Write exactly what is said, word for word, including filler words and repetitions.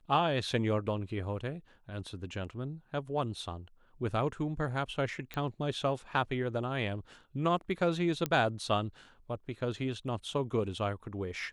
"I, Señor Don Quixote," answered the gentleman, "have one son, without whom perhaps I should count myself happier than I am, not because he is a bad son, but because he is not so good as I could wish.